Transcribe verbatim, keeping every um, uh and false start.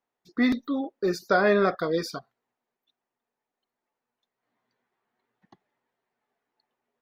El espíritu está en la cabeza.